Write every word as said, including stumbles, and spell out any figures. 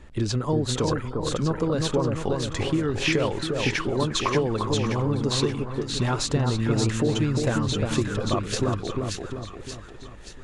It is an old story, but not the less wonderful to hear of shells which were once crawling on the bottom of the sea, now standing nearly fourteen thousand feet above its level.